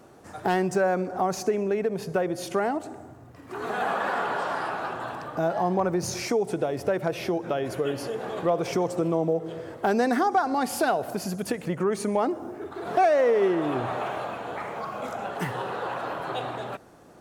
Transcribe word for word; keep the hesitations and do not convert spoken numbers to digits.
And um, our esteemed leader, Mister David Stroud, uh, on one of his shorter days. Dave has short days where he's rather shorter than normal. And then how about myself? This is a particularly gruesome one. Hey!